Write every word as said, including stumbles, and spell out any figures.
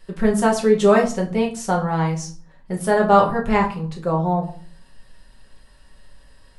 The princess rejoiced and thanked Sunrise, and set about her packing to go home.